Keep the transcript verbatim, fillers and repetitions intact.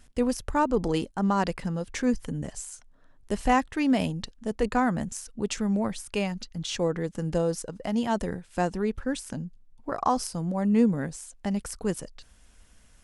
There was probably a modicum of truth in this. The fact remained that the garments, which were more scant and shorter than those of any other feathery person, were also more numerous and exquisite.